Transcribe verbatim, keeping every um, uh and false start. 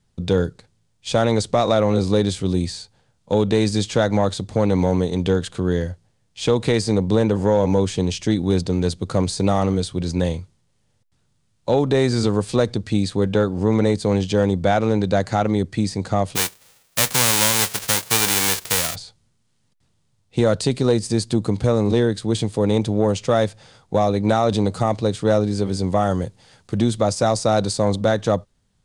Durk, shining a spotlight on his latest release. Old Days, this track marks a poignant moment in Durk's career, showcasing a blend of raw emotion and street wisdom that's become synonymous with his name. Old Days is a reflective piece where Durk ruminates on his journey battling the dichotomy of peace and conflict, echoing longing for tranquility amidst chaos. He articulates this through compelling lyrics, wishing for an end to war and strife while acknowledging the complex realities of his environment. Produced by Southside, the song's backdrop